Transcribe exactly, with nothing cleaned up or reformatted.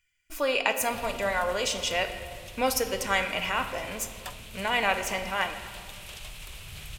Hopefully, at some point during our relationship, most of the time it happens, nine out of ten times,